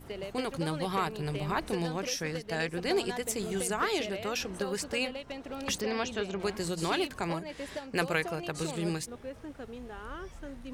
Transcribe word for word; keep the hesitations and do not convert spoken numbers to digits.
Рахунок набагато, набагато молодшої людини, і ти це юзаєш для того, щоб довести, що ти не можеш це зробити з однолітками, наприклад, або з людьми